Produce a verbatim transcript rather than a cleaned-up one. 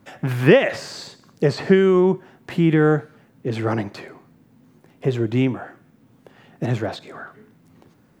This is who Peter is running to, his Redeemer and his Rescuer.